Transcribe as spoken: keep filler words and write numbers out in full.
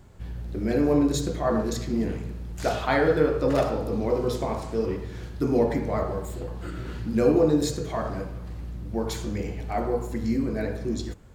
The men and women in this department, this community, the higher the, the level, the more the responsibility, the more people I work for. No one in this department works for me. I work for you, and that includes you.